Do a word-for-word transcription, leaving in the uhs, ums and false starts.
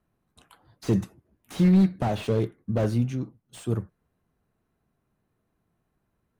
Sed tiuj paŝoj baziĝu sur